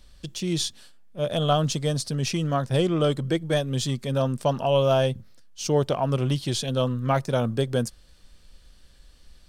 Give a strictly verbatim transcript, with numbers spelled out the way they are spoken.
The Cheese uh, en Lounge Against the Machine maakt hele leuke big band muziek en dan van allerlei soorten andere liedjes en dan maakt hij daar een big band.